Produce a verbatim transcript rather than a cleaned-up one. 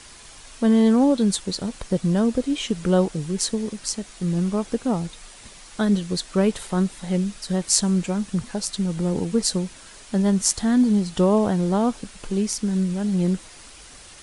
When an ordinance was up that nobody should blow a whistle except the member of the guard, and it was great fun for him to have some drunken customer blow a whistle and then stand in his door and laugh at the policeman running in,